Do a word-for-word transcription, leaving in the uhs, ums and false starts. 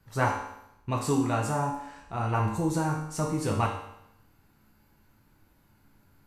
giả. Mặc dù là da à, làm khô da sau khi rửa mặt.